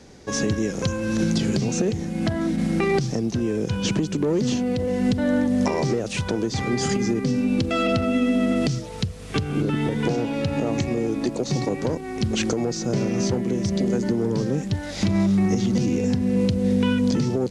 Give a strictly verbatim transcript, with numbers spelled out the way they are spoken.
Elle dit euh, tu veux danser? Elle me dit euh, sprichst du Deutsch? Oh merde, je suis tombé sur une frisée. Alors je me déconcentre pas, je commence à assembler ce qui me reste de mon relais et j'ai dit euh,